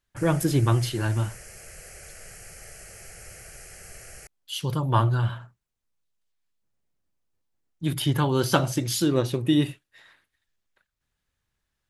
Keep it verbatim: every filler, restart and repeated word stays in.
让自己忙起来嘛。说到忙啊，又提到我的伤心事了，兄弟。